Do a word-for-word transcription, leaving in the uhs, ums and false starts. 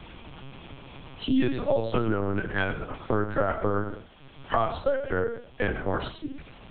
He is also known as a fur trapper, prospector, and horse thief.